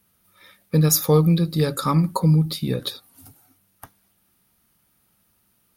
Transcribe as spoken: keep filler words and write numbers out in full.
Wenn das folgende Diagramm kommutiert.